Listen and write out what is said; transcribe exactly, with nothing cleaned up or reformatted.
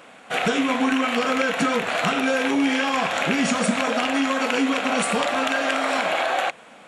ദൈവം മുഴുവൻ നിറവേറ്റു. ഹല്ലേലൂയ. വിശ്വാസികൾ നന്ദിയോടെ ദൈവത്തിന് സ്തോത്രം ചെയ്യാം.